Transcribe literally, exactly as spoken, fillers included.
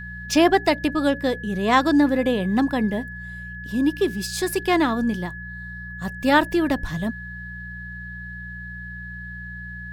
നിക്ഷേപത്തട്ടിപ്പുകൾക്ക് ഇരയാകുന്നവരുടെ എണ്ണം കണ്ട് എനിക്ക് വിശ്വസിക്കാനാവുന്നില്ല. അത്യാർത്തിയുടെ ഫലം.